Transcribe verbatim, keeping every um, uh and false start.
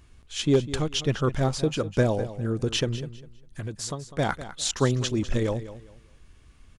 She had touched in her passage a bell near the chimney, and had sunk back, strangely pale.